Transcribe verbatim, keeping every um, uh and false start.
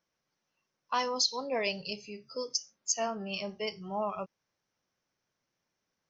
I was wondering if you could tell me a bit more about